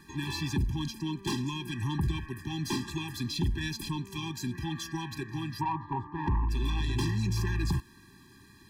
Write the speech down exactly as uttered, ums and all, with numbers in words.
Now she's at punch drunk on love and humped up with bums and clubs and cheap ass chump thugs and punk scrubs that run drugs. Those fans are lying, me and satisfied.